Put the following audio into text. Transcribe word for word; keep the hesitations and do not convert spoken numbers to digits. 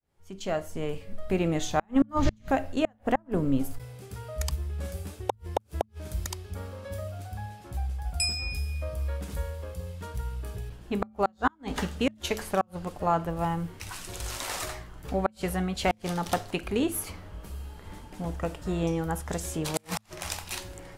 Сейчас я их перемешаю немножечко и отправлю в миску. И баклажаны, и перчик сразу выкладываем. Овощи замечательно подпеклись. Вот какие они у нас красивые.